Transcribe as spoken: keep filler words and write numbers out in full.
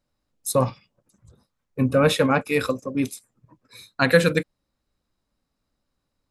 صح. انت ماشيه معاك ايه خلطبيط؟ انا كده اديك.